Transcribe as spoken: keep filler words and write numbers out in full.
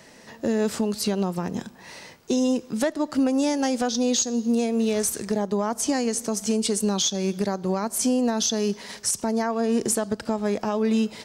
funkcjonowania. I według mnie najważniejszym dniem jest graduacja. Jest to zdjęcie z naszej graduacji, naszej wspaniałej, zabytkowej auli